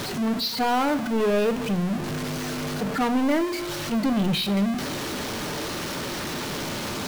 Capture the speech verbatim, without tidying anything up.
Musawieti, a prominent Indonesian